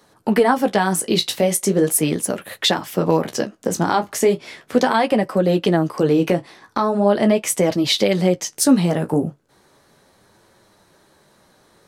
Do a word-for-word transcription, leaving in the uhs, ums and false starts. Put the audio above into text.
Und genau für das ist die Festivalseelsorge geschaffen worden, dass man abgesehen von den eigenen Kolleginnen und Kollegen auch mal eine externe Stelle hat, zum Hergehen.